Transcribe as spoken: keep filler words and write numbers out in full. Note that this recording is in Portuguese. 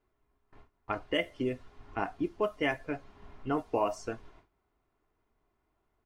Até que a hipoteca não possa